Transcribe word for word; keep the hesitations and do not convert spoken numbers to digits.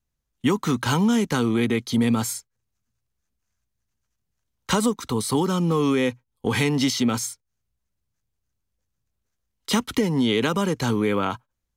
よく考えた上で決めます。家族と相談の上、お返事します。キャプテンに選ばれた上は、